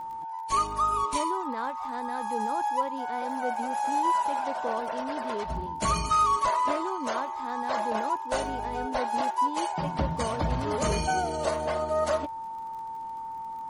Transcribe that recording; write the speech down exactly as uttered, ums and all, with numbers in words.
Hello Narthana, do not worry, I am with you, please take the call immediately. Hello Narthana, do not worry, I am with you, please take the call immediately.